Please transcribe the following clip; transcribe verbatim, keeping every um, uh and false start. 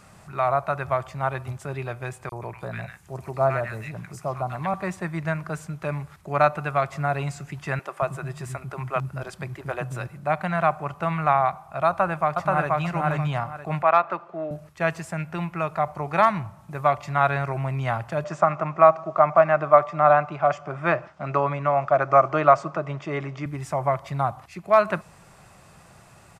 la rata de vaccinare din țările vest-europene, Portugalia, de exemplu, sau Danemarca, este evident că suntem cu o rată de vaccinare insuficientă față de ce se întâmplă în respectivele țări. Dacă ne raportăm la rata de vaccinare, rata de vaccinare din România, comparată cu ceea ce se întâmplă ca program de vaccinare în România, ceea ce s-a întâmplat cu campania de vaccinare anti-H P V în două mii nouă, în care doar doi la sută din cei eligibili s-au vaccinat, și cu alte